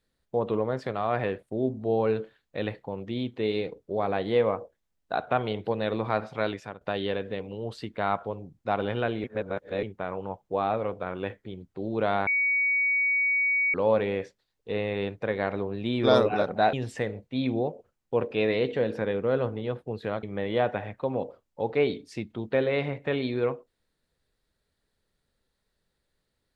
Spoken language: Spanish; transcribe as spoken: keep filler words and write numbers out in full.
como tú lo mencionabas, el fútbol, el escondite o a la lleva. Ta- También ponerlos a realizar talleres de música, pon- darles la libertad de pintar unos cuadros, darles pintura, flores, eh, entregarle un libro, Claro, dar, claro. dar incentivo, porque de hecho el cerebro de los niños funciona inmediatas. Es como, ok, si tú te lees este libro,